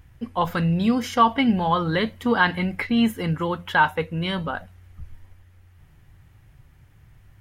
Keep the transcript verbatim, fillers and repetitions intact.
The opening of a new shopping mall led to an increase in road traffic nearby.